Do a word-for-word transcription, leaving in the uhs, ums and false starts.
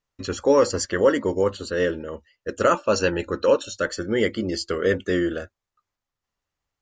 Valitsus koostaski volikogu otsuse eelnõu, et rahvaasemikud otsustaksid müüa kinnistu M T Üle.